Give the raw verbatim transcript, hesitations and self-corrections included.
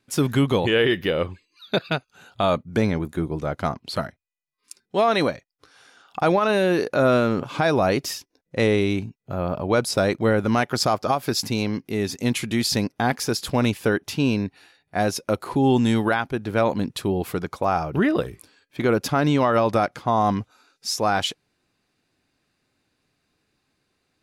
of Google. There you go. uh, Bing it with google dot com. Sorry. Well, anyway, I want to uh, highlight a uh, a website where the Microsoft Office team is introducing Access twenty thirteen as a cool new rapid development tool for the cloud. Really? If you go to tinyurl dot com slash